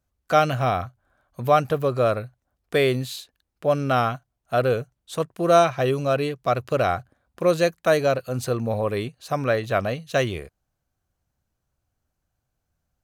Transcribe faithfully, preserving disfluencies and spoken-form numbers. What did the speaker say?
कान्हा, बांधवगढ़, पेंच, पन्ना आरो सतपुड़ा हायुंआरि पार्कफोरा project tiger ओनसोल महरै सामलाय जानाय जायो।